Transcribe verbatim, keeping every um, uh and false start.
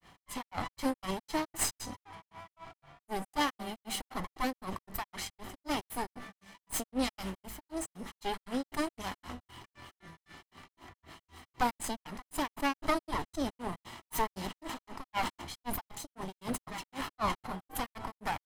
才称为周期。子夏与属火的单独构造十分类似，其面与方形只有一根两，但其两端下方都有替物，所以喷头过是在替物连接之后重加工的。